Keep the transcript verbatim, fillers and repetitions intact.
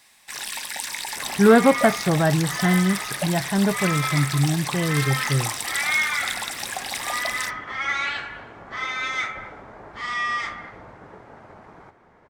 Luego pasó varios años viajando por el continente europeo.